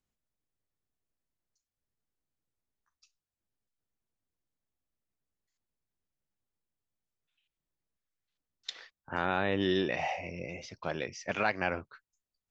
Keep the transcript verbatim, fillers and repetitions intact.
Ah, el... eh, ¿ese cuál es? El Ragnarok.